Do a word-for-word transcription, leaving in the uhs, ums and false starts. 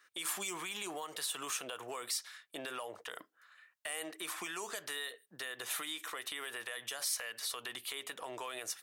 if we really want a solution that works in the long term. And if we look at the, the, the three criteria that I just said, so dedicated, ongoing, and